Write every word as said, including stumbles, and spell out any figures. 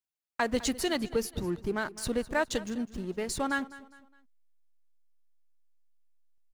Ad eccezione di quest'ultima, sulle tracce aggiuntive suona anche